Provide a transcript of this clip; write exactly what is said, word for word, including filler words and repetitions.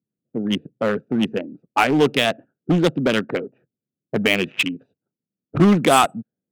three or three things. I look at who's got the better coach, advantage Chiefs. Who's got